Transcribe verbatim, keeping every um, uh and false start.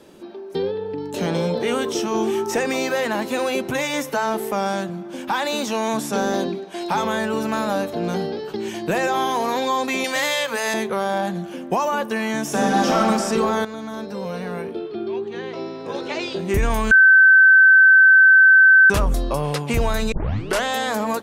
Can't even be with you. Tell me, babe, now can we please stop fighting? I need you on side. I might lose my life tonight. Later on, I'm gonna be mad back riding. Walk by three inside, tryna see why nothing I do ain't right. Okay, okay. He don't. Oh. He want to get damn.